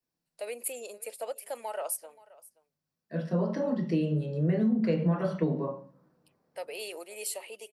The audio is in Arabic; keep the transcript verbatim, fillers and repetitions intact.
طب أنتِ أنتِ ارتبطتِ كام مرّة أصلًا؟ ارتبطت مرتين، يعني منهم كانت مرّة خطوبة. طب إيه قولي لي اشرحي لي